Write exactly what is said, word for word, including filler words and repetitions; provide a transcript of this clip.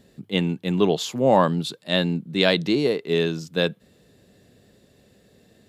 in in little swarms, and the idea is that